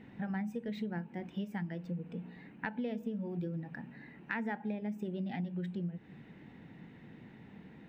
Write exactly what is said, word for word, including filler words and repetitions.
रोमांसे कशी वागतात हे सांगायचे होते. आपले असे होऊ देऊ नका. आज आपल्याला सेवेने अनेक गोष्टी मिळतात.